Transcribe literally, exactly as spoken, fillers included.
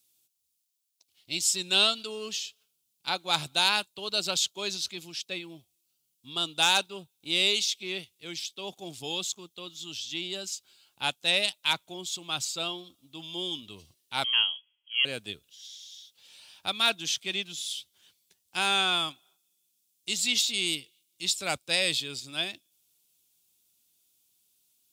ensinando-os a guardar todas as coisas que vos tenho mandado, e eis que eu estou convosco todos os dias até a consumação do mundo. Amém. Glória a Deus. Amados, queridos, ah, existem estratégias, né,